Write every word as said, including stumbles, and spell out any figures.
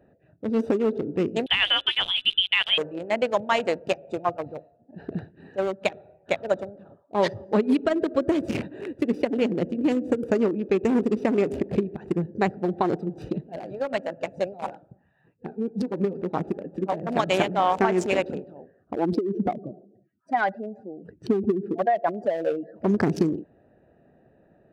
我說佢要準備。點連呢個咪就夾住我嚿肉，就要夾夾一個鐘頭。哦，我一般都不戴這個這個項鏈的，今天神神有預備，但是這個項鏈才可以把這個麥克風放到中間。係啦，如果咪就夾醒我啦。如果沒有的話，這個這個。好，咁我哋一個開始嘅祈禱。好，我們先一起禱告。親愛天父，親愛天父，我都係感謝你，我們感謝你。